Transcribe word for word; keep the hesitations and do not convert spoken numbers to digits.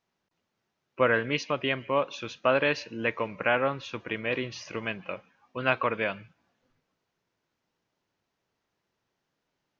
Por el mismo tiempo, sus padres le compraron su primer instrumento, un acordeón.